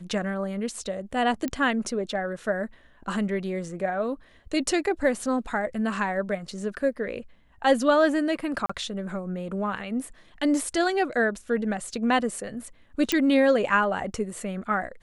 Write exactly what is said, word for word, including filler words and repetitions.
generally understood that at the time to which I refer, a hundred years ago, they took a personal part in the higher branches of cookery, as well as in the concoction of homemade wines, and distilling of herbs for domestic medicines, which are nearly allied to the same art.